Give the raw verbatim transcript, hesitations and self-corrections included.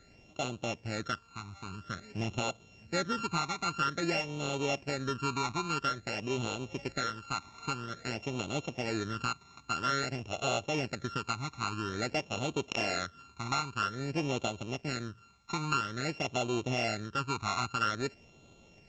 ความปลอดภัยจากทางสังแสงนะครับและผู้สื่อข่าวได้ประสานไปยังเรือพลเดินเรือผู้มีการฝ่ายบริหารกิจการสัตว์เชียงใหม่และสปอยนะครับแต่ว่าทางผอ.ก็ยังปฏิเสธการให้ข่าวอยู่และก็ขอให้ติดต่อทางด้านของผู้มีการสำนักงานเชียงใหม่และสปอยแทนก็คือผอ.สรายุทธ